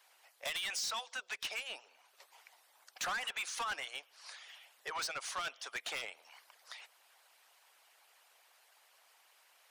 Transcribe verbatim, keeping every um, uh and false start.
and he insulted the king. Trying to be funny, it was an affront to the king.